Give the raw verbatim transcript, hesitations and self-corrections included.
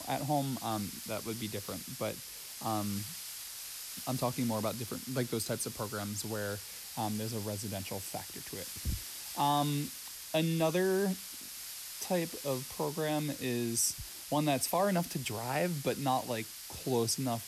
At home, um, that would be different, but um, I'm talking more about different, like those types of programs where um, there's a residential factor to it. Um, another type of program is one that's far enough to drive, but not like close enough